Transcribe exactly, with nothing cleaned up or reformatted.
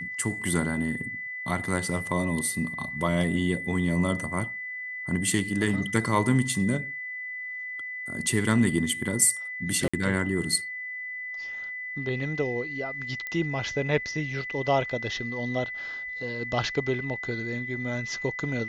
çok güzel hani arkadaşlar falan olsun bayağı iyi oynayanlar da var. Hani bir şekilde Aha. yurtta kaldığım için de e, çevrem de geniş biraz. Bir Tabii şekilde tabii. ayarlıyoruz. Benim de o ya gittiğim maçların hepsi yurt oda arkadaşımdı. Onlar e, başka bölüm okuyordu. Benim gibi mühendislik okumuyordu.